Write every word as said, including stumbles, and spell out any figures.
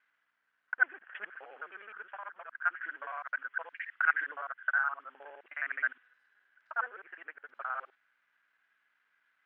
We talk about the country law and the country law sound and the whole canyon. I really think it's about